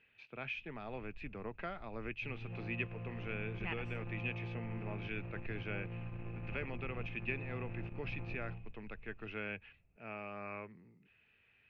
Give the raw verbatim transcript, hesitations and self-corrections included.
strašne málo vecí do roka, ale väčšinou sa to zíde potom, že, že do jedného týždňa, či som mal, že také, že dve moderovačky Deň Európy v Košiciach, potom také akože uh,